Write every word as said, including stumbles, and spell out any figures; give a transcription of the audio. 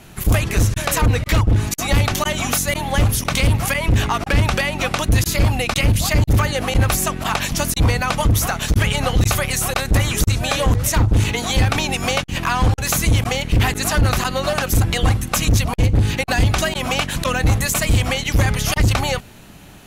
Fakers, time to go. See, I ain't playing you same lames who game fame. I bang bang and put the shame. The game change. Fire man, I'm so hot. Trust me, man, I won't stop. Spitting all these phrases to the day you see me on top. And yeah, I mean it, man. I don't wanna see it, man. Had to turn on time to learn them something like the teacher, man. And I ain't playing, man. Thought I need to say it, man. You rappers trashing me.